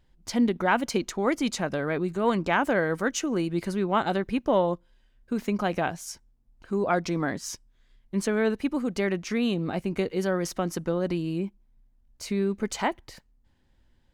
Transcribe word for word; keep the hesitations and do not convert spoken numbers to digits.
tend to gravitate towards each other, right? We go and gather virtually because we want other people who think like us, who are dreamers. And so for the people who dare to dream, I think it is our responsibility to protect